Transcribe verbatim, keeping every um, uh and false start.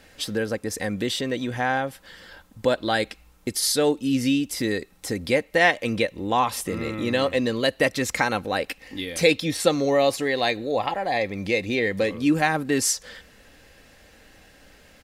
So there's like this ambition that you have, but like it's so easy to to get that and get lost in mm. it, you know, and then let that just kind of like yeah. take you somewhere else where you're like, whoa, how did I even get here? But you have this